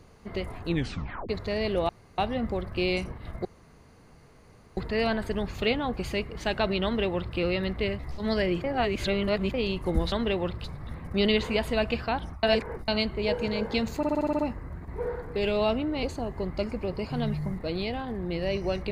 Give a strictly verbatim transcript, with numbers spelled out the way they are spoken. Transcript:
Y que ustedes lo hablen, porque ustedes van a hacer un freno, aunque se saca mi nombre, porque obviamente somos de Disney y como nombre, porque mi universidad se va a quejar, obviamente ya tienen quién fue, pero a mí me pesa, con tal que protejan a mis compañeras, me da igual que